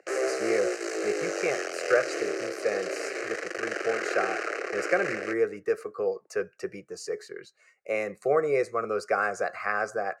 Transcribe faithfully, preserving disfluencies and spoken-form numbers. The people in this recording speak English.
this year. And if you can't stretch the defense with the three-point shot, then it's going to be really difficult to to beat the Sixers. And Fournier is one of those guys that has that